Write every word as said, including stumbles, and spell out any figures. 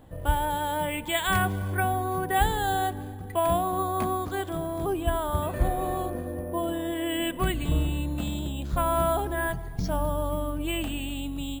برگ افرادت باغ رویاها، بلبلی میخواند سایه